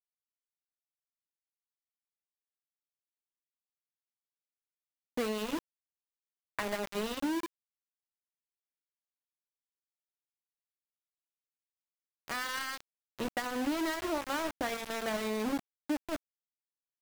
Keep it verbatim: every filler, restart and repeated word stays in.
Sí, Aladdin. Ah, y también algo más hay en Aladdin.